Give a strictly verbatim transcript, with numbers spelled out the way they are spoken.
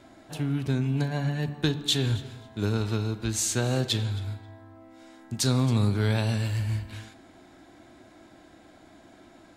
Through the night, but your lover beside you don't look right.